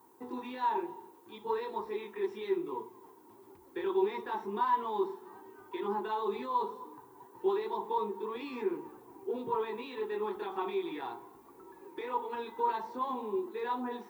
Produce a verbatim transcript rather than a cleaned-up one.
Estudiar y podemos seguir creciendo, pero con estas manos que nos ha dado Dios podemos construir un porvenir de nuestra familia. Pero con el corazón le damos el